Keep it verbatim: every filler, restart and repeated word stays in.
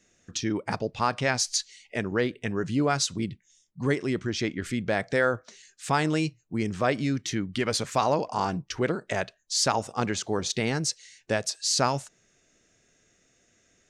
to Apple Podcasts and rate and review us. We'd greatly appreciate your feedback there. Finally, we invite you to give us a follow on Twitter at South underscore stands. That's South